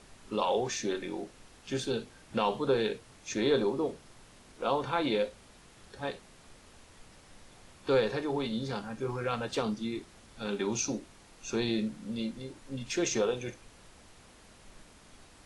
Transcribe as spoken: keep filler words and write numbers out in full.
脑血流，就是脑部的血液流动，然后它也，它，对它就会影响它，就会让它降低呃流速，所以你你你缺血了就。